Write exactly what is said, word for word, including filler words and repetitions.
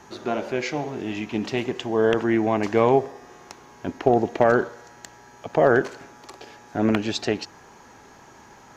It's beneficial is you can take it to wherever you want to go and pull the part apart. I'm going to just take